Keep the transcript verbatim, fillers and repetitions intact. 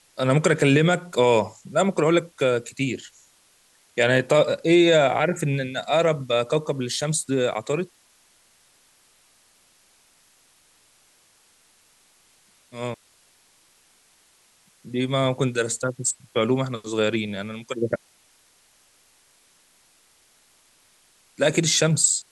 انا ممكن اكلمك، اه لا ممكن اقول لك آه، كتير. يعني ط... ايه، عارف ان ان اقرب كوكب للشمس ده عطارد. اه، دي ما كنت درستها في في علوم احنا صغيرين، يعني انا ممكن. لا اكيد الشمس.